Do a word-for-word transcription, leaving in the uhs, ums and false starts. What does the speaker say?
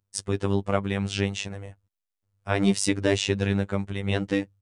испытывал проблем с женщинами. Они всегда щедры на комплименты,